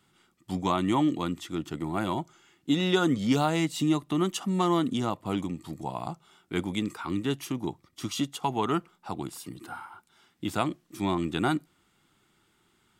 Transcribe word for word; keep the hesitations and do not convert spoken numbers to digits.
부관용 원칙을 적용하여 일 년 이하의 징역 또는 천만 원 이하 벌금 부과, 외국인 강제 출국 즉시 처벌을 하고 있습니다. 이상 중앙재난